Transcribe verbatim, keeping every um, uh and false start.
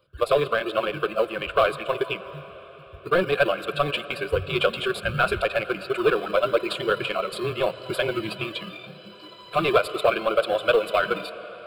Vosalia's brand was nominated for the L V M H Prize in twenty fifteen. The brand made headlines with tongue-in-cheek pieces like D H L t-shirts and massive Titanic hoodies, which were later worn by unlikely streetwear aficionado Celine Dion, who sang the movie's theme tune. Kanye West was spotted in one of Vetements metal-inspired hoodies.